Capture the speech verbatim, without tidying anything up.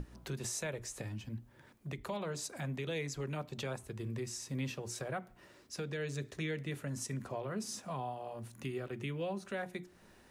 to the set extension. The colors and delays were not adjusted in this initial setup, so there is a clear difference in colors of the L E D walls graphic.